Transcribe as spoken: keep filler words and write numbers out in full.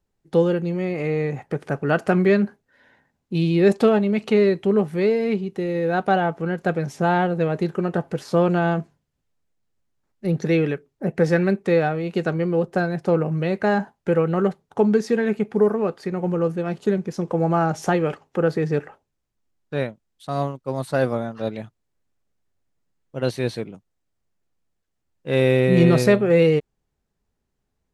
Todo el anime es espectacular también. Y de estos animes que tú los ves y te da para ponerte a pensar, debatir con otras personas, increíble. Especialmente a mí que también me gustan estos los mechas, pero no los convencionales que es puro robot, sino como los de Evangelion que son como más cyber, por así decirlo. Sí, son como cyborg en realidad, por así decirlo. Y no sé, Eh, eh,